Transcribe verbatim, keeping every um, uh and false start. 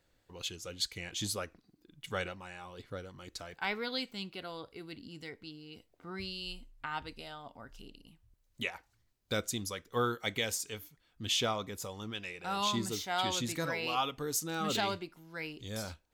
she is. I just can't. She's like right up my alley, right up my type. I really think it'll it would either be Bree, Abigail, or Katie. Yeah, that seems like. Or I guess if Michelle gets eliminated, oh, she's Michelle a, she's got great. a lot of personality. Michelle would be great. Yeah.